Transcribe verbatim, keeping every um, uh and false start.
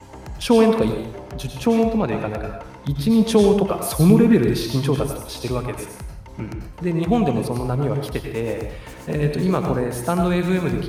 兆円とかじゅっちょうえんとまでいかないかな、いち、にちょうとかそのレベルで資金調達とかしてるわけです。うん、で日本でもその波は来てて、えー、と今これスタンド エフエム で聞